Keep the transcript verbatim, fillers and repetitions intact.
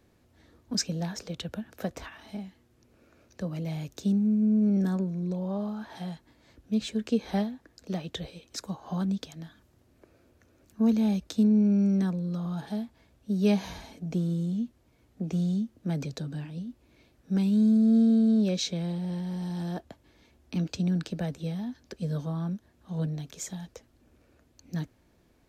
उसके last letter पर फतहा है, तो वलाकिन अल्लाह है, मेक श्योर कि है लाइट रहे, इसको हौ नहीं कहना। वलाकिन अल्लाह यहदी दी मद तबाई मन यशा, एम्प्टी नून के बाद या तो इदगाम गुन्ना के साथ।